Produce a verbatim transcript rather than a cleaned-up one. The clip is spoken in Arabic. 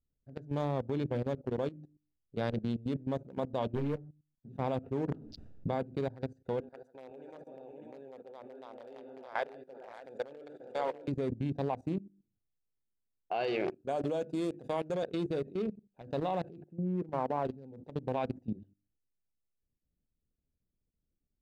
حاجة اسمها بولي فينال كلورايد، يعني بيجيب ماد- مادة عضوية يضيف عليها كلور. بعد كده حاجات تكون حاجة اسمها مونيمر. المونيمر ده بعمل له عملية، عارف انت كان زمان يقول لك تفاعل ايه زائد بي يطلع سي. ايوه. لا دلوقتي ايه التفاعل ده بقى، ايه زائد ايه هيطلع لك ايه كتير مع بعض كده، مرتبط ببعض كتير.